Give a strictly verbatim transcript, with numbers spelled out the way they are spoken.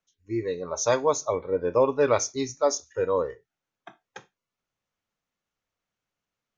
Viven en las aguas alrededor de las Islas Feroe.